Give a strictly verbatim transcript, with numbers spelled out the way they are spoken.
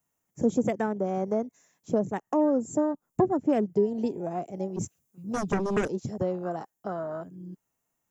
So she sat down there, and then she was like, "Oh, so both of you are doing lit, right?" And then we s- me and Jolene looked at each other, and we were like, "Uh,